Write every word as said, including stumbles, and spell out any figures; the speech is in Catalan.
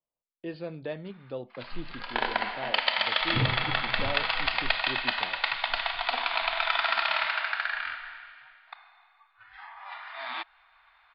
És endèmic del Pacífic oriental, de clima tropical i subtropical.